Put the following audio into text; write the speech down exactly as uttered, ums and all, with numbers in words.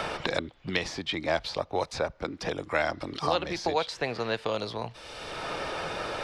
and messaging apps like WhatsApp and Telegram and A lot of people watch things on their phone as well.